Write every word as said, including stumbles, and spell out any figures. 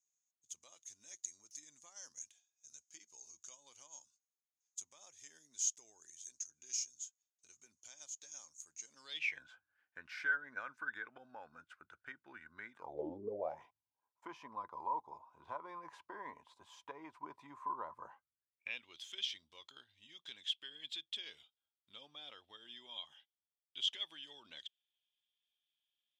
It's about connecting with the environment and the people who call it home. It's about hearing the stories and traditions that have been passed down for generations and sharing unforgettable moments with the people you meet along the way. Fishing like a local is having an experience that stays with you forever. And with Fishing Booker, you can experience it too, no matter where you are. Discover your next